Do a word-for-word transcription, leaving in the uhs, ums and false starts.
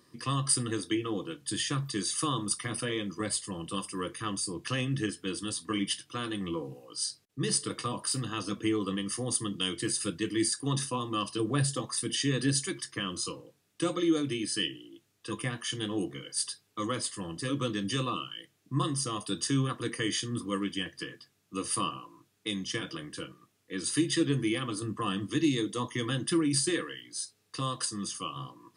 Clarkson has been ordered to shut his farm's cafe and restaurant after a council claimed his business breached planning laws. Mister Clarkson has appealed an enforcement notice for Diddley Squad Farm after West Oxfordshire District Council, W O D C, took action in August. A restaurant opened in July, months after two applications were rejected. The farm, in Chatlington, is featured in the Amazon Prime Video documentary series, Clarkson's Farm.